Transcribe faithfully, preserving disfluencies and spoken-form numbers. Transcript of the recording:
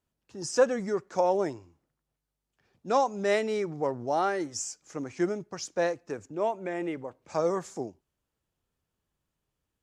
Consider your calling. Not many were wise from a human perspective. Not many were powerful.